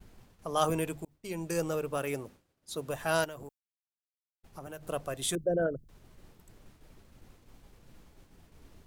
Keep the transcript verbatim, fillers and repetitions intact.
അള്ളാഹുവിനൊരു കുട്ടിയുണ്ട് എന്നവർ പറയുന്നു. സുബ്ഹാനഹു, അവനെത്ര പരിശുദ്ധനാണ്.